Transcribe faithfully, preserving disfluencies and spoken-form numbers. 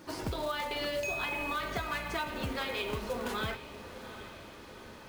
Store ada, so ada macam-macam design and also macam